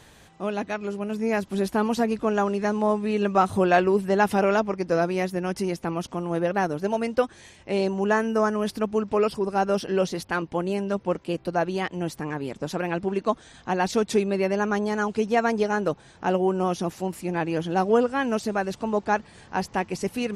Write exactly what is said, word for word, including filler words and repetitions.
Hola Carlos, buenos días. Pues estamos aquí con la unidad móvil bajo la luz de la farola porque todavía es de noche y estamos con nueve grados. De momento, eh, emulando a nuestro pulpo, los juzgados los están poniendo porque todavía no están abiertos. Abren al público a las ocho y media de la mañana, aunque ya van llegando algunos funcionarios. La huelga no se va a desconvocar hasta que se firme